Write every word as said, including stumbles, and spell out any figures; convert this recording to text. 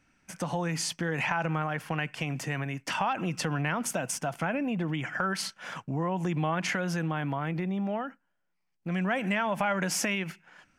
that the Holy Spirit had in my life when I came to him, and he taught me to renounce that stuff. And I didn't need to rehearse worldly mantras in my mind anymore. I mean, right now, if I were to save